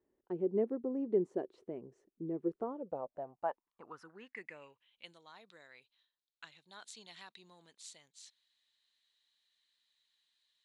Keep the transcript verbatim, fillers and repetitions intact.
I had never believed in such things, never thought about them, but it was a week ago in the library. I have not seen a happy moment since.